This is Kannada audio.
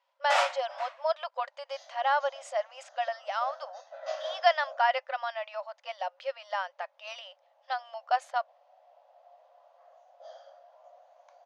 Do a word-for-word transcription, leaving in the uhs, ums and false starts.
ಮ್ಯಾನೇಜರ್ ಮೊದ್ಮೊದ್ಲು ಕೊಡ್ತಿದ್ದ ಥರಾವರಿ ಸರ್ವಿಸ್ಗಳಲ್ಲಿ ಯಾವುದು ಈಗ ನಮ್ಮ ಕಾರ್ಯಕ್ರಮ ನಡೆಯೋ ಹೊತ್ತಿಗೆ ಲಭ್ಯವಿಲ್ಲ ಅಂತ ಕೇಳಿ ನಂಗೆ ಮುಖ ಸಪ್